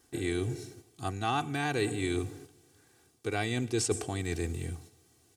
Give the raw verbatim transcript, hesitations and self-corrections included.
you. I'm not mad at you, but I am disappointed in you.